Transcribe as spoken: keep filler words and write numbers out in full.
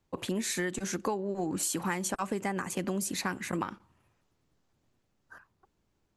我平时就是购物喜欢消费在哪些东西上，是吗？